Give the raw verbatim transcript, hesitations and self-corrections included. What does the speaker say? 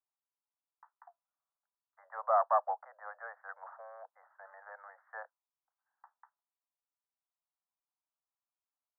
Ìjọba àpapọ̀ kéde ọjọ́ ìṣẹ́gun fún ìsinmi lẹ́nu iṣẹ́.